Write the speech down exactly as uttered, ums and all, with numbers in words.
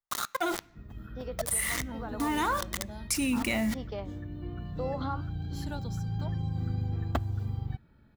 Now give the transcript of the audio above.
ठीक है ठीक है मस्ती वालों है ना? ठीक है ठीक है तो हम 싫어졌어 또?